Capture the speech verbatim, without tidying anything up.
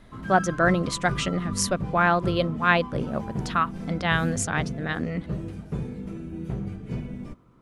Floods of burning destruction have swept wildly and widely over the top and down the sides of the mountain.